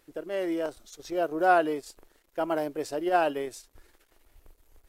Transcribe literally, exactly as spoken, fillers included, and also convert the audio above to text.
intermedias, sociedades rurales, cámaras empresariales,